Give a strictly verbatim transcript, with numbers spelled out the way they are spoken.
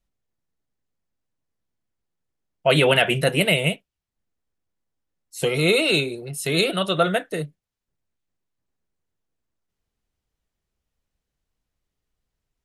Oye, buena pinta tiene, ¿eh? Sí, sí, no, totalmente.